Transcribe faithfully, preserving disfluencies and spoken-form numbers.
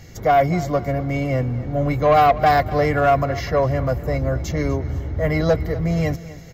This guy, he's looking at me, and when we go out back later, I'm going to show him a thing or two. And he looked at me and